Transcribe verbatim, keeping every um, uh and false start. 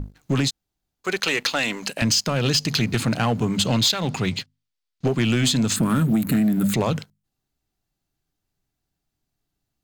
released critically acclaimed and stylistically different albums on Saddle Creek. What we lose in the fire, we gain in the flood.